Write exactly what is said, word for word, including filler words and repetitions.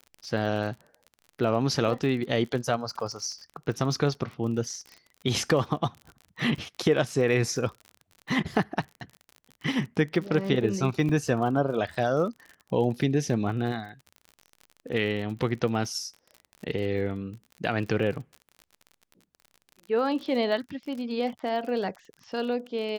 O sea, lavamos el auto y ahí pensamos cosas, pensamos cosas profundas. Y es como, quiero hacer eso. ¿Tú qué Ya prefieres? ¿Un entendí. fin de semana relajado o un fin de semana eh, un poquito más eh, aventurero? Yo en general preferiría estar relax, solo que